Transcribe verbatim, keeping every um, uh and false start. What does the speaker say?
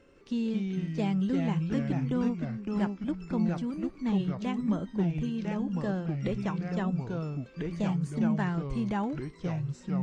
Kia chàng lưu lạc tới kinh đô, gặp lúc công chúa nước này đang mở cuộc thi đấu cờ để chọn chồng. Chàng xin vào thi đấu.